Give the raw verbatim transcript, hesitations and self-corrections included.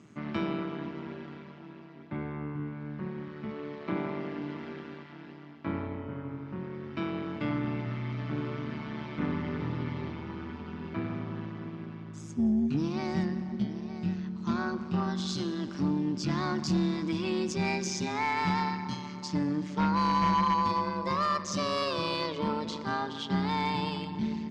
思念划破时空交织的界限，尘封的记忆如潮水